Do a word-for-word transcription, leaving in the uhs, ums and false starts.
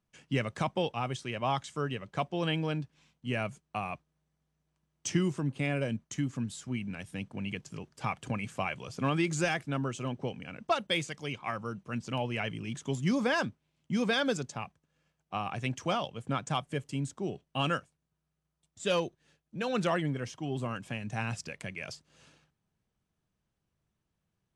You have a couple, obviously you have Oxford, you have a couple in England, you have uh, two from Canada and two from Sweden, I think, when you get to the top twenty-five list. I don't know the exact number, so don't quote me on it. But basically Harvard, Princeton, all the Ivy League schools. U of M. U of M is a top, uh, I think, twelve, if not top fifteen school on earth. So no one's arguing that our schools aren't fantastic, I guess.